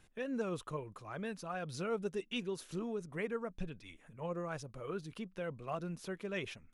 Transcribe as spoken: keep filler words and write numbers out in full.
In those cold climates, I observed that the eagles flew with greater rapidity, in order, I suppose, to keep their blood in circulation.